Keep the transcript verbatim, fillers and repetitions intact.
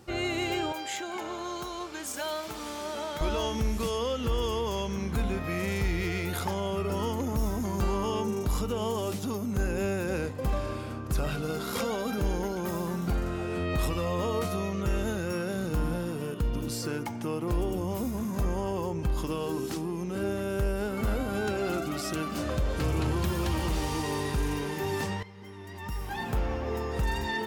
گلم گلم گل بی خارم خدا دونه تهل خارم خدا دونه دوست دارم خدا دونه دوست دارم